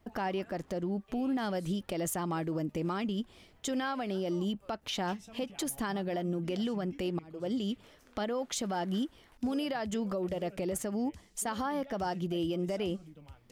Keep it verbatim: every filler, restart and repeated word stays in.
ಕಾರ್ಯಕರ್ತರು ಪೂರ್ಣಾವಧಿ ಕೆಲಸ ಮಾಡುವಂತೆ ಮಾಡಿ ಚುನಾವಣೆಯಲ್ಲಿ ಪಕ್ಷ ಹೆಚ್ಚು ಸ್ಥಾನಗಳನ್ನು ಗೆಲ್ಲುವಂತೆ ಮಾಡುವಲ್ಲಿ ಪರೋಕ್ಷವಾಗಿ ಮುನಿರಾಜು ಗೌಡರ ಕೆಲಸವೂ ಸಹಾಯಕವಾಗಿದೆ ಎಂದರೆ